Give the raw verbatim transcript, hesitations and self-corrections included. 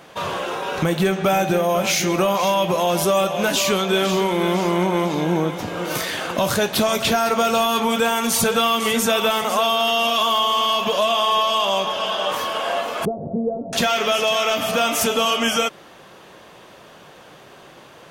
مگه بعد عاشورا آب آزاد نشده بود؟ آخه تا کربلا بودن صدا می زدن آب آب، وقتی از کربلا رفتن صدا می زدن